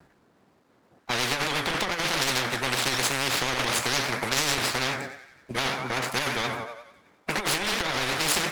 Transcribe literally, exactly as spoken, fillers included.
A gente já não vai comparar também, né? Porque quando chega assim, a gente fala bastante no começo, né? Dá bastante, ó. Inclusive, cara, a gente tem